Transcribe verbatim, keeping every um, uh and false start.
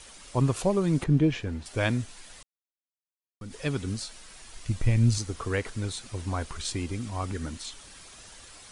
On the following conditions, then, and evidence, depends the correctness of my preceding arguments.